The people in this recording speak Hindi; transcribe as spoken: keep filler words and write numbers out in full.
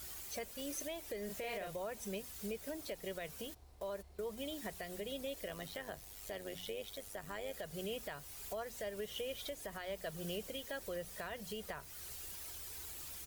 छत्तीसवें फिल्मफेयर अवार्ड्स में मिथुन चक्रवर्ती और रोहिणी हट्टंगडी ने क्रमशः सर्वश्रेष्ठ सहायक अभिनेता और सर्वश्रेष्ठ सहायक अभिनेत्री का पुरस्कार जीता।